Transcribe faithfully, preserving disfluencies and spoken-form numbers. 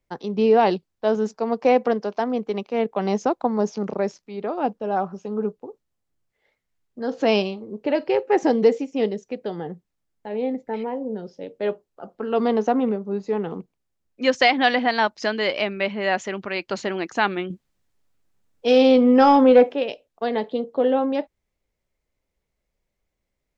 individual. Entonces, como que de pronto también tiene que ver con eso, como es un respiro a trabajos en grupo. No sé, creo que pues son decisiones que toman. ¿Está bien, está mal? No sé, pero a- por lo menos a mí me funcionó. Y ustedes no les dan la opción de, en vez de hacer un proyecto, hacer un examen. Eh, no, mira que, bueno, aquí en Colombia